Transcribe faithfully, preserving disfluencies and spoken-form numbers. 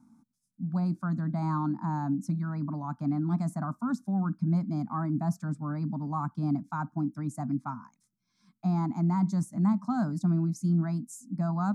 way further down, um, so you're able to lock in. And like I said, our first forward commitment, our investors were able to lock in at five point three seven five. And and that just and that closed. I mean, we've seen rates go up